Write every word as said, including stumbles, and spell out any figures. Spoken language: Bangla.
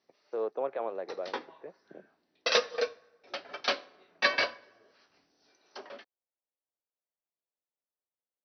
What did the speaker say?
তো তোমার কেমন লাগে বাগান করতে?